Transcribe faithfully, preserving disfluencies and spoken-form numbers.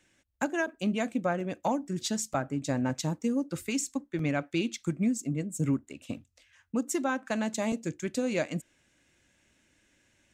अगर आप इंडिया के बारे में और दिलचस्प बातें जानना चाहते हो तो फेसबुक पे मेरा पेज गुड न्यूज़ इंडियन ज़रूर देखें। मुझसे बात करना चाहें तो ट्विटर या